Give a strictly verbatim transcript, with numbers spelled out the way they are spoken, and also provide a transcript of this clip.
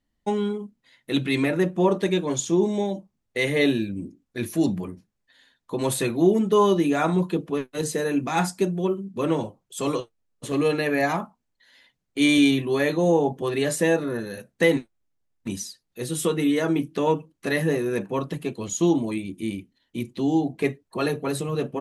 El primer deporte que consumo es el, el fútbol. Como segundo, digamos que puede ser el básquetbol. Bueno, solo, solo N B A. Y luego podría ser tenis. Esos son, diría, mi top tres de, de deportes que consumo. Y, y, y tú, ¿qué, cuáles, cuáles son los deportes